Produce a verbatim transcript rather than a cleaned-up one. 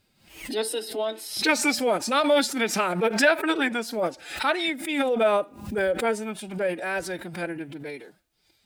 Just this once? Just this once. Not most of the time, but definitely this once. How do you feel about the presidential debate as a competitive debater?